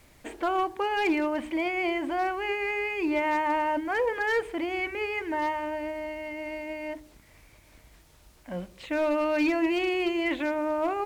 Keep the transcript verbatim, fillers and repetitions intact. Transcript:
Стопою слезовые на нас времена. Чую, вижу